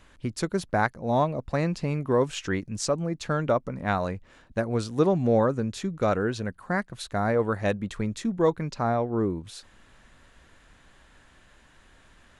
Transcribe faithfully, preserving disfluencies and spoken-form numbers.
He took us back along a Plantain Grove street and suddenly turned up an alley that was little more than two gutters and a crack of sky overhead between two broken tile roofs.